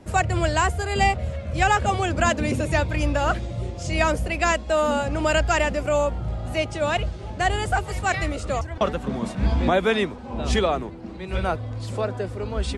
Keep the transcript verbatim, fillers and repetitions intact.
Foarte mult laserele, i-au luat cam mult bradului să se aprindă și am strigat uh, numărătoarea de vreo zece ori, dar în rest a fost foarte mișto. Foarte frumos, mai venim da. și la anul. Minunat, foarte frumos și